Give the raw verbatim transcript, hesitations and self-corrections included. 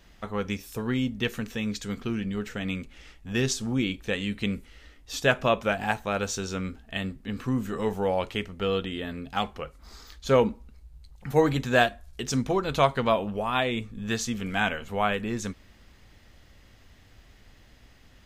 Talk about the three different things to include in your training this week that you can step up that athleticism and improve your overall capability and output. So before we get to that, it's important to talk about why this even matters, why it is important.